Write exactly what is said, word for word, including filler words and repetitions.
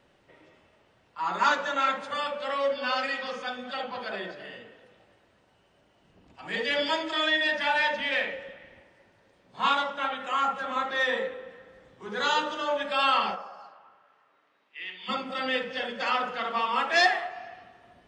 આ રાજ્યના છ કરોડ નાગરિકો સંકલ્પ કરે છે. અમે જે મંત્ર લઈને ચાલ્યા છીએ, ભારતના વિકાસ માટે ગુજરાતનો વિકાસ, એ મંત્રને ચરિતાર્થ કરવા માટે